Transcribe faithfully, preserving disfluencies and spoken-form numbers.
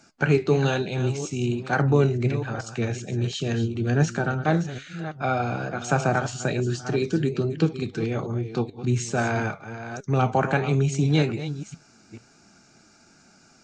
perhitungan emisi karbon greenhouse gas emission, di mana sekarang kan uh, raksasa-raksasa industri itu dituntut gitu ya untuk bisa melaporkan emisinya gitu.